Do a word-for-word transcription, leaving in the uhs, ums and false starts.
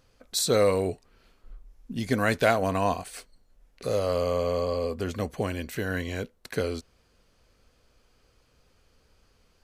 So you can write that one off. Uh, there's no point in fearing it because